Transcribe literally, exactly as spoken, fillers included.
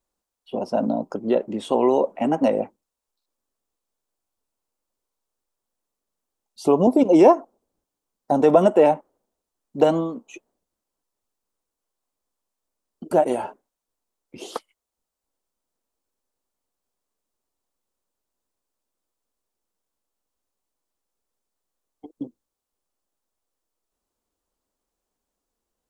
Suasana kerja di Solo enak nggak ya? Slow moving, iya, santai banget ya. Dan enggak ya. Ih,